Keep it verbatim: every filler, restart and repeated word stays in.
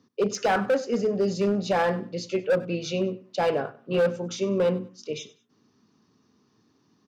Its campus is in the Xinjiang district of Beijing, China, near Fuxingmen Station.